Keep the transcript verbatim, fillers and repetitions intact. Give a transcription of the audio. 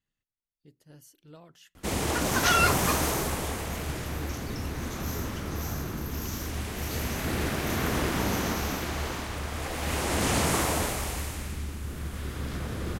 It has large